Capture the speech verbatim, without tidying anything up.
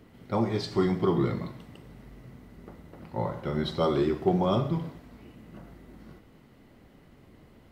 Então esse foi um problema. Ó, então eu instalei o comando.